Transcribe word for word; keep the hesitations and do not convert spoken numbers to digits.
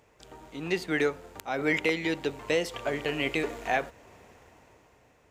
In this video, I will tell you the best alternative app